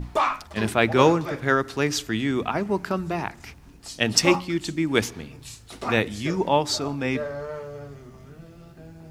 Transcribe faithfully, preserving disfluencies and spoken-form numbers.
And if I go and prepare a place for you, I will come back and take you to be with me, that you also may